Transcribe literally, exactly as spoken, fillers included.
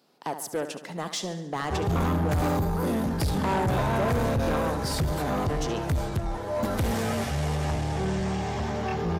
at spiritual connection, magic, goodwill, are very young, super energy.